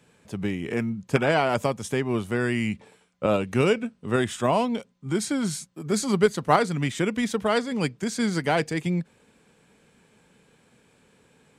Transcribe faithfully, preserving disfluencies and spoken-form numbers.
to be. And today I, I thought the stable was very uh, good, very strong. This is this is a bit surprising to me. Should it be surprising? Like, this is a guy taking